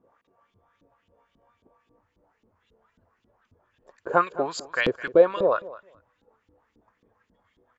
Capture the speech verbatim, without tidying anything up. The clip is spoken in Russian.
конфуз, кайф ты поймала.